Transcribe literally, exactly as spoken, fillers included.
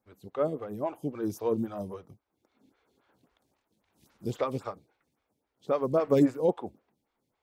מצוקה, ויונחו בני ישראל מן העבודה. זה שלב אחד. שלב הבא, ויזעקו.